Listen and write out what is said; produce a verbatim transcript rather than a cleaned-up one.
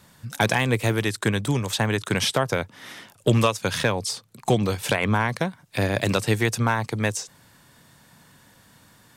Uiteindelijk hebben we dit kunnen doen, of zijn we dit kunnen starten, omdat we geld konden vrijmaken. Uh, en dat heeft weer te maken met